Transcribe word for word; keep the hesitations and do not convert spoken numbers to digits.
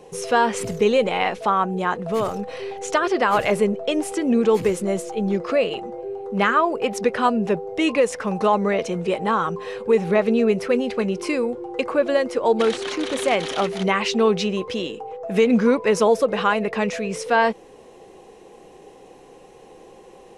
First billionaire Pham Nhat Vuong started out as an instant noodle business in Ukraine. Now it's become the biggest conglomerate in Vietnam, with revenue in twenty twenty-two equivalent to almost two percent of national G D P. Vingroup is also behind the country's first